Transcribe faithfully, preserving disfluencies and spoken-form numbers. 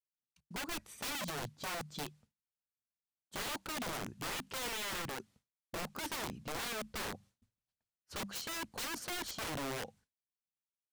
ごがつさんじゅういちにち、浄化流霊系による木材利用等促進構想シールを